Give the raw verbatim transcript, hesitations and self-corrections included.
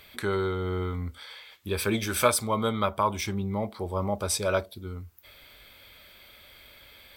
Que, il a fallu que je fasse moi-même ma part du cheminement pour vraiment passer à l'acte de...